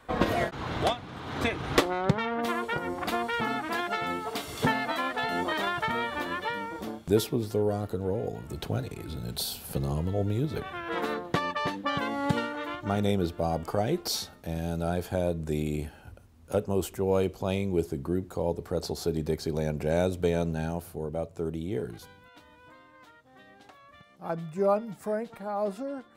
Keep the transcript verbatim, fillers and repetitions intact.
One, two. This was the rock and roll of the twenties, and it's phenomenal music. My name is Bob Kreitz, and I've had the utmost joy playing with a group called the Pretzel City Dixieland Jazz Band now for about thirty years. I'm John Frankhauser.